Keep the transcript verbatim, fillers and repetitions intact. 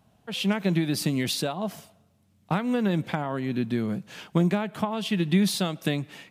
You're not going to do this in yourself. I'm going to empower you to do it. When God calls you to do something,